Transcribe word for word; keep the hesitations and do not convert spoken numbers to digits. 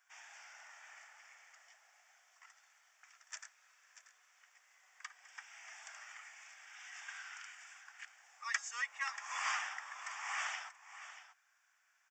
I see, Captain.